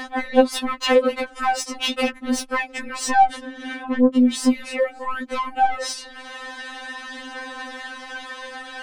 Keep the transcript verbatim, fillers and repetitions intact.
Our lips were tightly compressed, and she kept whispering to herself, "What do you see if you're more than us?"